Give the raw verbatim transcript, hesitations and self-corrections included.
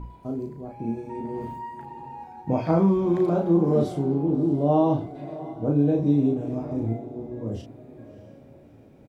محمد رسول الله والذين معه